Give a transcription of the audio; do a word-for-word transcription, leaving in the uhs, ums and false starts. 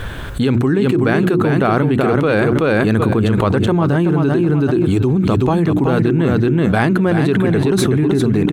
என் பிள்ளைக்கு bank account ஆரம்பிக்கிறப்ப எனக்கு கொஞ்சம் பதற்றமா தான் இருந்தது இருந்தது எதுவும் தப்பாயிடக்கூடாதுன்னு அதுன்னு பேங்க் மேனேஜர் கிட்ட கூட சொல்லிட்டு இருந்தேன்.